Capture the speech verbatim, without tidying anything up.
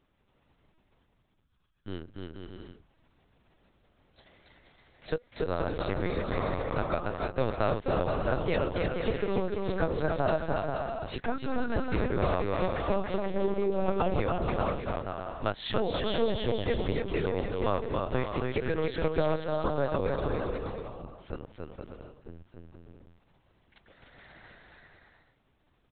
うんうんうんうん。ちょっとさ、渋いよね。なんか、なんか、でもさ、その、なんていうの、やってる時間がさ、時間がないっていうよりは、あるよってなんか、まあ、少々でもいいけど、まあまあ、そういうテクノロジーから考えた方がいいと思うんだけど、その、その、その、